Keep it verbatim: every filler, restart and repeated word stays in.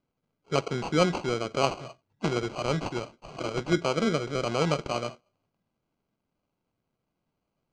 La consciència de classe i de diferència entre drets i padres es general marcada.